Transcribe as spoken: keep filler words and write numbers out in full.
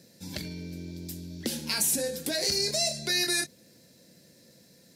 I said, baby, baby.